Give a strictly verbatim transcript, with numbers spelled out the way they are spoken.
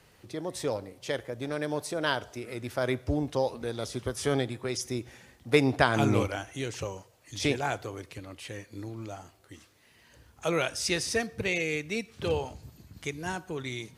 Ti emozioni, cerca di non emozionarti e di fare il punto della situazione di questi vent'anni. Allora, io ho il sì. gelato perché non c'è nulla qui. Allora, si è sempre detto che Napoli